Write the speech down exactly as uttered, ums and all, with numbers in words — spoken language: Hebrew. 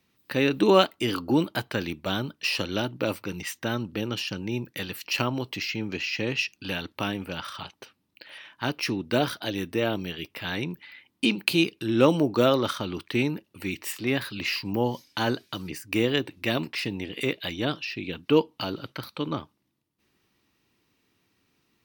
כידוע, ארגון הטליבן שלט באפגניסטן בין השנים אלף תשע מאות תשעים ושש ל-אלפיים ואחת, עד שהודח על ידי האמריקאים, אם כי לא מוגר לחלוטין והצליח לשמור על המסגרת גם כשנראה היה שידו על התחתונה.